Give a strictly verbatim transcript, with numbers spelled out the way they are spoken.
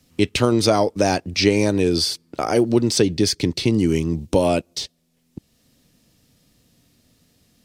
it turns out that Jan is, I wouldn't say discontinuing, but